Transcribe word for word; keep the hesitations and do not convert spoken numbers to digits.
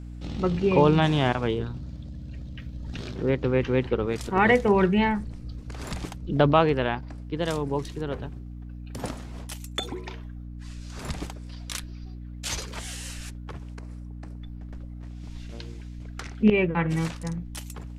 बग्गी खोलना नहीं आया भैया। वेट वेट वेट करो वेट करो। सारे तोड़ दिया। डब्बा किधर है? किधर है वो बॉक्स? किधर होता है? ये घर में होता है।